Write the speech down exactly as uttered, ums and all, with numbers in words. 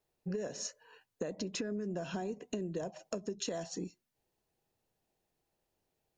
This, that determined the height and depth of the chassis.